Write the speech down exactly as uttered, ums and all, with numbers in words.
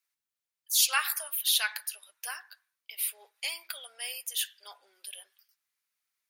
It slachtoffer sakke troch it dak en foel inkelde meters nei ûnderen.